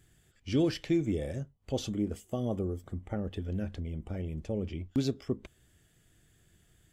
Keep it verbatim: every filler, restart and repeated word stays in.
Georges Cuvier, possibly the father of comparative anatomy and paleontology, was a proponent